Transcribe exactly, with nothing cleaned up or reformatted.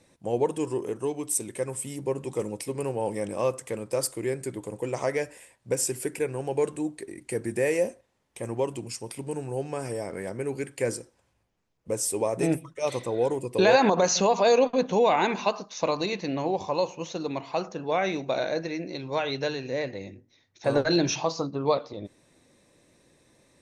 ما هو برضو الرو- الروبوتس اللي كانوا فيه برضو كانوا مطلوب منهم، أو يعني اه كانوا تاسك اورينتد وكانوا كل حاجة. بس الفكرة ان هم برضو ك- كبداية كانوا برضو مش مطلوب منهم ان هم هيع- يعملوا غير كذا. بس وبعدين مم. فجأة تطوروا لا لا، تطوروا. ما بس هو في اي روبوت هو عام حاطط فرضيه ان هو خلاص وصل لمرحله الوعي وبقى قادر ينقل الوعي ده للاله يعني. فده اه اللي مش حاصل دلوقتي يعني.